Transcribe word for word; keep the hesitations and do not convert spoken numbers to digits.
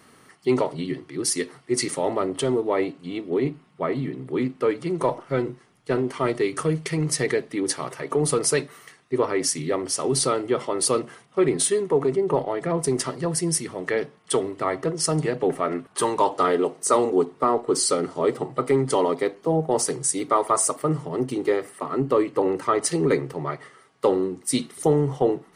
英國議員表示，呢次訪問將會為議會委員會對英國向印太地區傾斜嘅調查提供信息。呢個係時任首相約翰遜去年宣布嘅英國外交政策優先事項嘅重大更新嘅一部分。中國大陸週末包括上海同北京在內嘅多個城市爆發十分罕見嘅反對動態清零同埋動輒封控